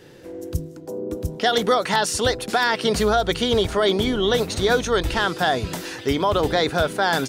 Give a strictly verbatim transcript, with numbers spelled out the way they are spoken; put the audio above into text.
Kelly Brook has slipped back into her bikini for a new Lynx deodorant campaign. The model gave her fans